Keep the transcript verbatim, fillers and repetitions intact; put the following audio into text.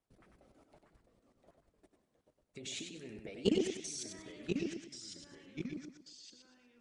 Did she even bathe?